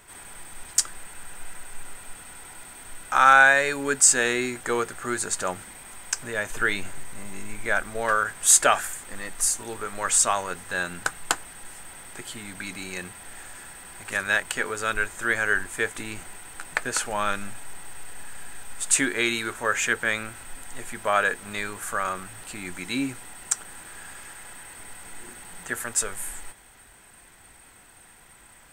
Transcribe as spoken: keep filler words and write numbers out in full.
I would say go with the Prusa still, the i three. You got more stuff, and it's a little bit more solid than the Q U B D. And again, that kit was under three hundred fifty. This one was two eighty before shipping if you bought it new from Q U B D. Difference of